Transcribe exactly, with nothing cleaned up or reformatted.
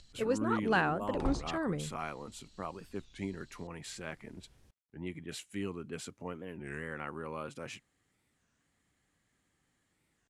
It was not loud, but it was charming. Silence of probably fifteen or twenty seconds, and you could just feel the disappointment in the air, and I realized I should